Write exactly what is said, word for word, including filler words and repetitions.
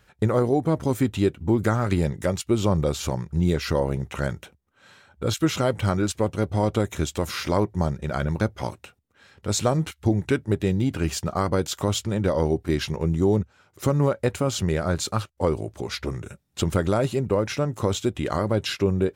In Europa profitiert Bulgarien ganz besonders vom Nearshoring-Trend. Das beschreibt Handelsblatt-Reporter Christoph Schlautmann in einem Report. Das Land punktet mit den niedrigsten Arbeitskosten in der Europäischen Union von nur etwas mehr als acht Euro pro Stunde. Zum Vergleich: in Deutschland kostet die Arbeitsstunde